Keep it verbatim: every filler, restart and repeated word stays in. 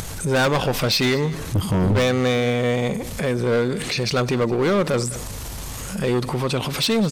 זה היה בחופשים. נכון. בין, כשהשלמתי בגרויות, אז היו תקופות של חופשים,